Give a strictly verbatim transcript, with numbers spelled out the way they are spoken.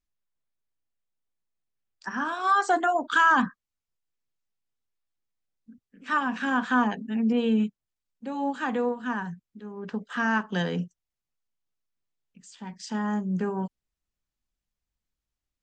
อ๋อสนุกค่ะค่ะค่ะค่ะดีดูค่ะดูค่ะดูทุกภาคเลย extraction ดู